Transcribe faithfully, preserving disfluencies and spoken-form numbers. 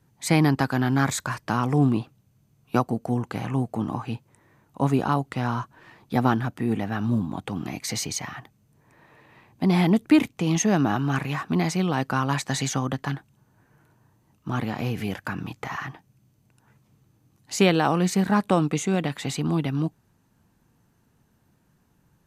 Seinän takana narskahtaa lumi. Joku kulkee luukun ohi. Ovi aukeaa ja vanha pyylevä mummo tungeiksi sisään. Menehän nyt pirttiin syömään, Marja. Minä sillä aikaa lastasi soudatan. Marja ei virka mitään. Siellä olisi ratompi syödäksesi muiden mukaan.